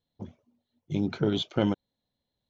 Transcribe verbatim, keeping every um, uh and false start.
incurs permanent